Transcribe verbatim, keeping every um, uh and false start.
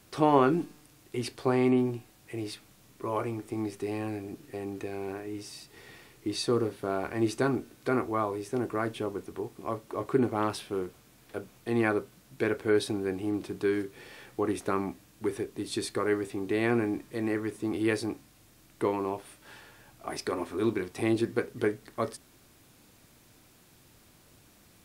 time he's planning and he's writing things down, and, and uh, he's he's sort of uh, and he's done done it well. He's done a great job with the book. I, I couldn't have asked for a, any other better person than him to do what he's done with it. He's just got everything down, and, and everything. He hasn't gone off. Oh, he's gone off a little bit of a tangent, but but I